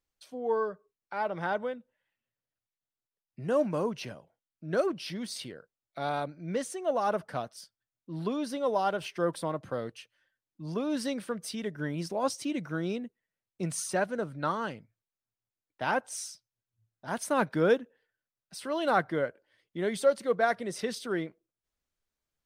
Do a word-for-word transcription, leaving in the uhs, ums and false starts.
for Adam Hadwin, no mojo, no juice here. Um, missing a lot of cuts, losing a lot of strokes on approach, losing from tee to green. He's lost tee to green in seven of nine. That's, that's not good. That's really not good. You know, you start to go back in his history.